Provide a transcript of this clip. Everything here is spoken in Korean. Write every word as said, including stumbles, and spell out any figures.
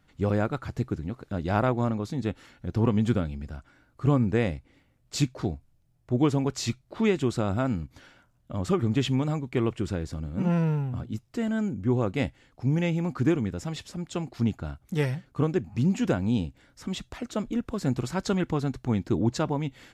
여야가 같았거든요. 야라고 하는 것은 이제 더불어민주당입니다. 그런데 직후 보궐선거 직후에 조사한 어, 서울경제신문 한국갤럽 조사에서는 음. 아, 이때는 묘하게 국민의힘은 그대로입니다. 삼십삼 점 구니까. 예. 그런데 민주당이 삼십팔 점 일 퍼센트로 사 점 일 퍼센트포인트 오차범위